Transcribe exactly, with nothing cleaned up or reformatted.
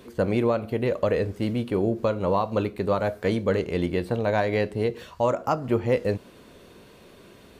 ज़मीर वानखेड़े और एनसीबी के ऊपर नवाब मलिक के द्वारा कई बड़े एलिगेशन लगाए गए थे और अब जो है